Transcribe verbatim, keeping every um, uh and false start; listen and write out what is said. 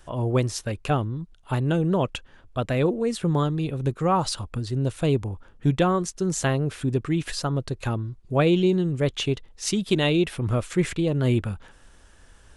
or whence they come, I know not, but they always remind me of the grasshoppers in the fable, who danced and sang through the brief summer to come, wailing and wretched, seeking aid from her thriftier neighbour.